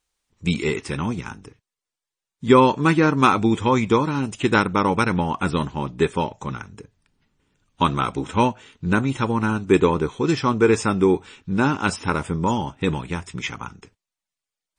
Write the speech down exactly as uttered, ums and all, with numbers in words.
بی‌اعتنایند. یا مگر معبودهایی دارند که در برابر ما از آنها دفاع کنند؟ آن معبودها نمی توانند به داد خودشان برسند و نه از طرف ما حمایت می شوند.